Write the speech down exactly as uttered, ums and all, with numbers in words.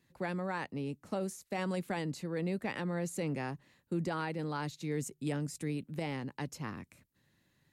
Ramaratne, close family friend to Renuka Amarasinghe, who died in last year's Yonge Street van attack.